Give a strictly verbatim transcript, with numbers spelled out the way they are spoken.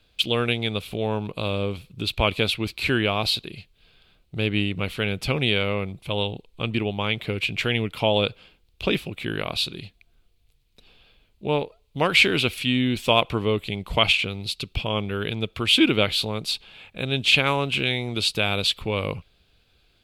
learning in the form of this podcast with curiosity. Maybe my friend Antonio and fellow Unbeatable Mind coach in training would call it playful curiosity. Well, Mark shares a few thought-provoking questions to ponder in the pursuit of excellence and in challenging the status quo.